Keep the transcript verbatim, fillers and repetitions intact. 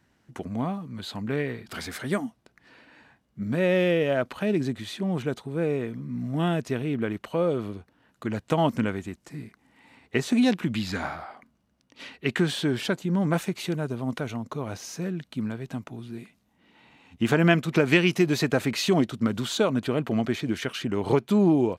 pour moi, me semblait très effrayante. Mais après l'exécution, je la trouvais moins terrible à l'épreuve que l'attente ne l'avait été. Et ce qu'il y a de plus bizarre est que ce châtiment m'affectionna davantage encore à celle qui me l'avait imposé. Il fallait même toute la vérité de cette affection et toute ma douceur naturelle pour m'empêcher de chercher le retour